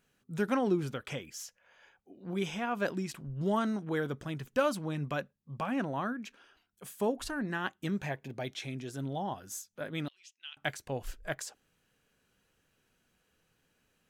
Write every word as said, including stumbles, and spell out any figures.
they're going to lose their case. We have at least one where the plaintiff does win, but by and large, folks are not impacted by changes in laws. I mean, at least not ex post, ex